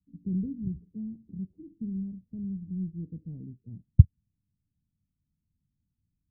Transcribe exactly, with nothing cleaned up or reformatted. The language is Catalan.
També busca reconciliar-se amb l'Església catòlica.